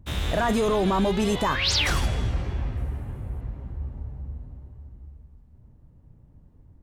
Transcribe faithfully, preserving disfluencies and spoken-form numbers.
Radio Roma Mobilità.